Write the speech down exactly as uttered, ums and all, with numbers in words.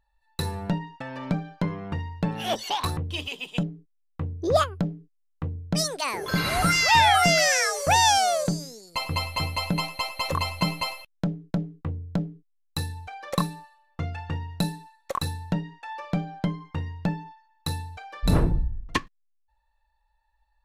Yeah. Bingo.